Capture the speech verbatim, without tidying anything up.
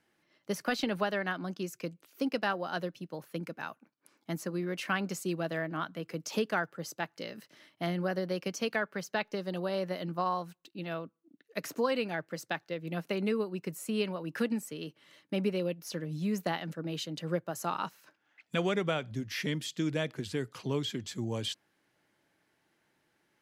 this question of whether or not monkeys could think about what other people think about. And so we were trying to see whether or not they could take our perspective and whether they could take our perspective in a way that involved, you know, exploiting our perspective. You know, if they knew what we could see and what we couldn't see, maybe they would sort of use that information to rip us off. Now, what about, do chimps do that? Because they're closer to us.